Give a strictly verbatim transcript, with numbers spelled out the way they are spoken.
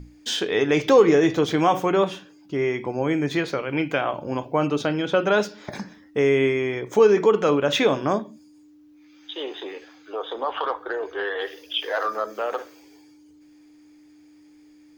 La historia de estos semáforos, que como bien decía se remita a unos cuantos años atrás, eh, fue de corta duración, ¿no? Sí, sí. Los semáforos creo que llegaron a andar